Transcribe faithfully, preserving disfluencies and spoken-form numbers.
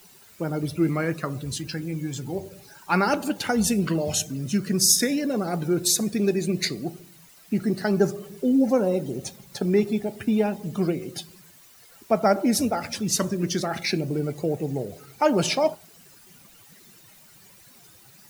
when I was doing my accountancy training years ago. An advertising gloss means you can say in an advert something that isn't true. You can kind of over-egg it to make it appear great. But that isn't actually something which is actionable in a court of law. I was shocked.